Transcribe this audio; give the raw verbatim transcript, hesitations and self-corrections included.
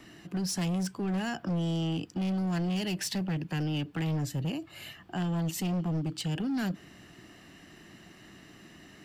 ఇప్పుడు సైజ్ కూడా మీ నేను వన్ ఇయర్ ఎక్స్ట్రా పెడతాను ఎప్పుడైనా సరే. వాళ్ళు సేమ్ పంపించారు. నాకు